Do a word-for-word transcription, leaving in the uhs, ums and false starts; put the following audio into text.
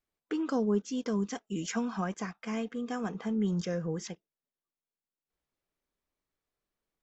邊個會知道鰂魚涌海澤街邊間雲吞麵最好食